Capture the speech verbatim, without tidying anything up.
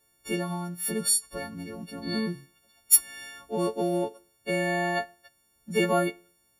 vill jag ha en förlust på en miljon kronor. Mm. Och, och eh, det var